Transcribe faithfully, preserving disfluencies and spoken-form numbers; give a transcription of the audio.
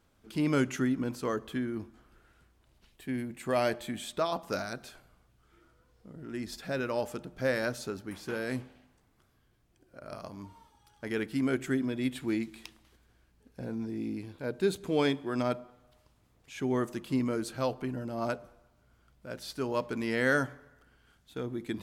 Chemo treatments are to, to try to stop that, or at least head it off at the pass, as we say. Um, I get a chemo treatment each week, and the at this point, we're not sure if the chemo is helping or not. That's still up in the air, so we continue